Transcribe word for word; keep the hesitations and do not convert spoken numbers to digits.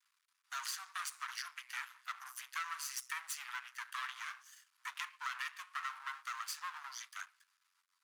El seu pas per Júpiter aprofità l'assistència gravitatòria d'aquest planeta per augmentar la seva velocitat.